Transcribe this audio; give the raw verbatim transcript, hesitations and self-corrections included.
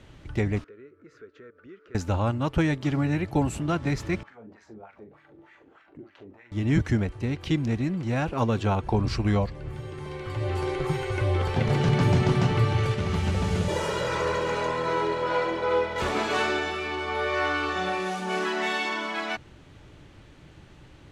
devletleri İsveç'e bir kez daha NATO'ya girmeleri konusunda destek önergesi verdi. Türkiye'de yeni hükümette kimlerin yer alacağı konuşuluyor.